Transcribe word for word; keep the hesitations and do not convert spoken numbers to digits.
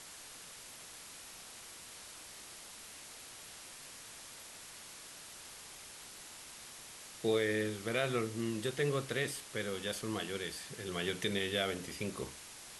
Pues verás, los, yo tengo tres, pero ya son mayores. El mayor tiene ya veinticinco.